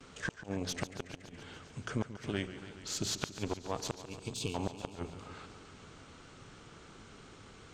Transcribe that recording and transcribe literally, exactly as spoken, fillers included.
training strategy and commercially sustainable, that's